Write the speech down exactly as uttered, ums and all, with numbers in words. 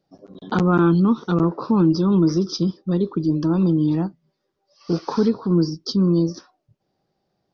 abantu abakunzi b'umuziki bari kugenda bamenyera ukuri k'umuziki mwiza